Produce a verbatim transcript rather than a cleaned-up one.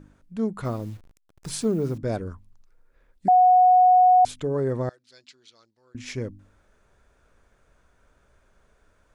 Do come. The sooner the better. You story of our adventures on board ship.